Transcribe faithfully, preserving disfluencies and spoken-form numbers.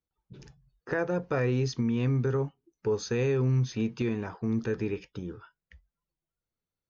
Cada país miembro posee un sitio en la junta directiva.